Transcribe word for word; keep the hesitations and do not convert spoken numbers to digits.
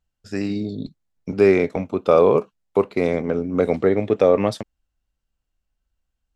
Sí, de computador, porque me, me compré el computador no hace